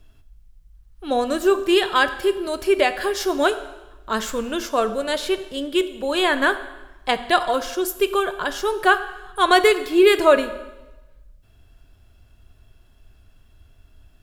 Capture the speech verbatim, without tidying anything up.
মনোযোগ দিয়ে আর্থিক নথি দেখার সময় আসন্ন সর্বনাশের ইঙ্গিত বয়ে আনা একটা অস্বস্তিকর আশঙ্কা আমাদের ঘিরে ধরে।